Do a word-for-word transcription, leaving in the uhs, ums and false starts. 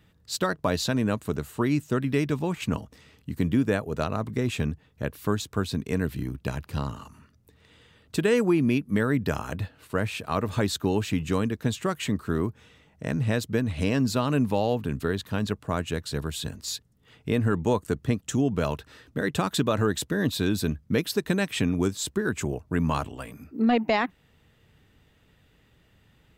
Start by signing up for the free thirty-day devotional. You can do that without obligation at first person interview dot com. Today we meet Mary Dodd. Fresh out of high school, she joined a construction crew and has been hands-on involved in various kinds of projects ever since. In her book, The Pink Tool Belt, Mary talks about her experiences and makes the connection with spiritual remodeling. My back